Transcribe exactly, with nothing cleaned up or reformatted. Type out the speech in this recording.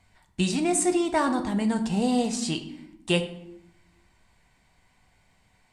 ビジネスリーダーのための経営誌、月